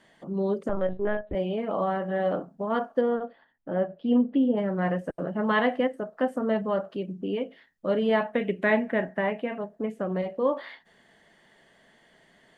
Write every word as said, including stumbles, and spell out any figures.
मोल समझना चाहिए। और अ, बहुत अ, कीमती है हमारा समय। हमारा क्या, सबका समय बहुत कीमती है। और ये आप पे डिपेंड करता है कि आप अपने समय को